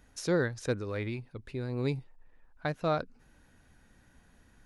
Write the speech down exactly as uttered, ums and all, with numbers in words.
"Sir," said the lady, appealingly, "I thought